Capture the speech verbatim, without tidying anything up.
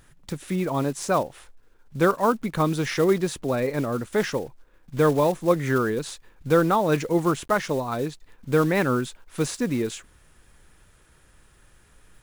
to feed on itself. Their art becomes a showy display and artificial, their wealth luxurious, their knowledge over-specialized, their manners fastidious.